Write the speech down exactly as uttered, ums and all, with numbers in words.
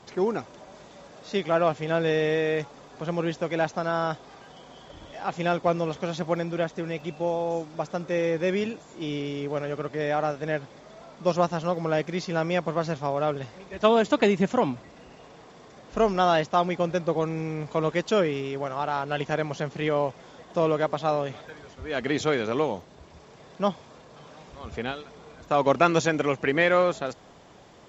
que una. Sí, claro, al final eh, pues hemos visto que la Astana, al final cuando las cosas se ponen duras, tiene un equipo bastante débil y bueno, yo creo que ahora tener dos bazas, ¿no?, como la de Chris y la mía, pues va a ser favorable. ¿De todo esto qué dice Fromm? Fromm, nada, estaba muy contento con, con lo que he hecho y bueno, ahora analizaremos en frío todo lo que ha pasado hoy. ¿No ha tenido su día Chris hoy, desde luego? No. no. no al final ha estado cortándose entre los primeros. Hasta...